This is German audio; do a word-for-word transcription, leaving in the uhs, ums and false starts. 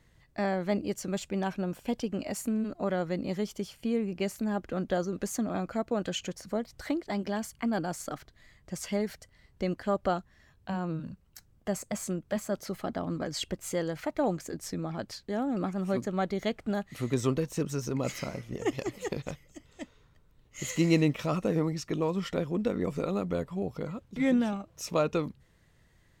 äh, wenn ihr zum Beispiel nach einem fettigen Essen oder wenn ihr richtig viel gegessen habt und da so ein bisschen euren Körper unterstützen wollt, trinkt ein Glas Ananassaft. Das hilft dem Körper, ähm, das Essen besser zu verdauen, weil es spezielle Verdauungsenzyme hat. Ja, wir machen heute für, mal direkt eine... Für Gesundheitstipps ist immer Zeit. Ja, ja. Es ging in den Krater übrigens genauso steil runter wie auf den anderen Berg hoch. Ja? Genau. Zweite